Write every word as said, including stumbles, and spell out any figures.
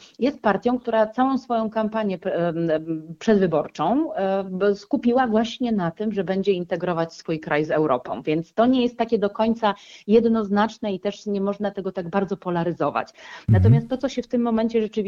jest partią, która całą swoją kampanię przedwyborczą skupiła właśnie na tym, że będzie integrować swój kraj z Europą, więc to nie jest takie do końca jednoznaczne i też nie można tego tak bardzo polaryzować. Natomiast to, co się w tym momencie rzeczywiście